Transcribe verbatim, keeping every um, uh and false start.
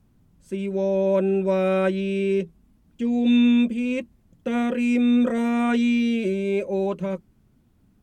สิวรวายจุมพิษตริมรายโอทัก